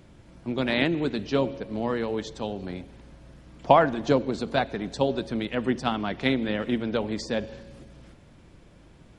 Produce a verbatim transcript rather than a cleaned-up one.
I'm going to end with a joke that Maury always told me. Part of the joke was the fact that he told it to me every time I came there, even though he said,